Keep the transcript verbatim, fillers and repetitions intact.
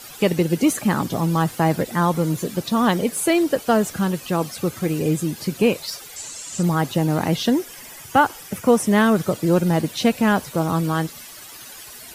get a bit of a discount on my favourite albums at the time. It seemed that those kind of jobs were pretty easy to get for my generation. But, of course, now we've got the automated checkouts, we've got online